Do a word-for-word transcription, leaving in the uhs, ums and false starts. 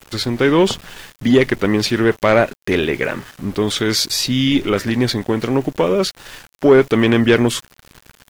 sesenta y dos, vía que también sirve para Telegram. Entonces, si las líneas se encuentran ocupadas, puede también enviarnos